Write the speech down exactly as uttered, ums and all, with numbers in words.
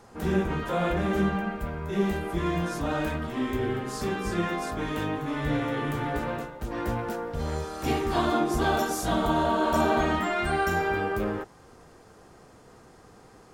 Little darling, it feels like years since it's been here. Here comes the sun.